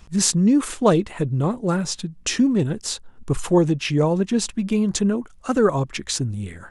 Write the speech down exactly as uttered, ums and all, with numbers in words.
This new flight had not lasted two minutes before the geologist began to note other objects in the air.